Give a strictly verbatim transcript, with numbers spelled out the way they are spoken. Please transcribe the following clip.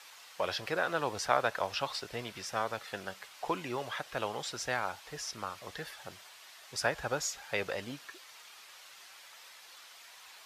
وعلشان كده انا لو بساعدك او شخص تاني بيساعدك في انك كل يوم حتى لو نص ساعة تسمع وتفهم، وساعتها بس هيبقى ليك